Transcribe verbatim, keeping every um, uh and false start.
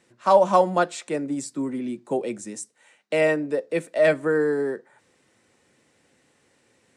How how much can these two really coexist? And if ever